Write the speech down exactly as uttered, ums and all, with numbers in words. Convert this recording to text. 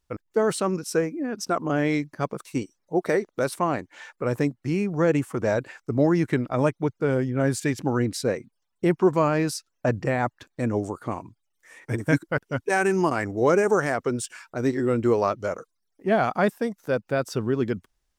But there are some that say, yeah, it's not my cup of tea. Okay, that's fine. But I think be ready for that. The more you can, I like what the United States Marines say, improvise, adapt, and overcome. And if you keep that in mind, whatever happens, I think you're going to do a lot better. Yeah, I think that that's a really good